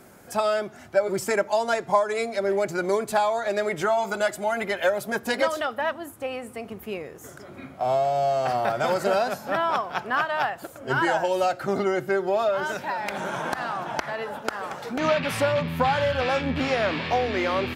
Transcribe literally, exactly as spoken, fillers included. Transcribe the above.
Time that we stayed up all night partying and we went to the Moon Tower and then we drove the next morning to get Aerosmith tickets? No, no, that was Dazed and Confused. Ah, uh, that wasn't us? No, not us. It'd not be us. a whole lot cooler if it was. Okay, no, that is no. New episode Friday at eleven p m only on